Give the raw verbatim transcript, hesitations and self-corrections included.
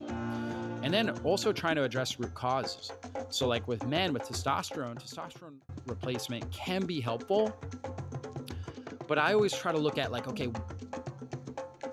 And then also trying to address root causes. So like with men with testosterone, testosterone replacement can be helpful, but I always try to look at like, okay,